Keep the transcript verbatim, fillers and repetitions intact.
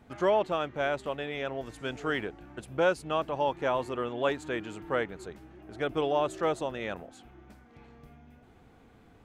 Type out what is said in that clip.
The trial time passed on any animal that's been treated. It's best not to haul cows that are in the late stages of pregnancy. It's going to put a lot of stress on the animals.